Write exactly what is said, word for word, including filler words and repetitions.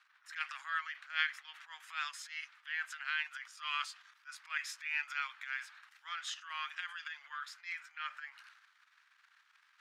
It's got the Harley pegs, low profile seat, Vance and Hines exhaust. This bike stands out, guys. Runs strong, everything works, needs nothing.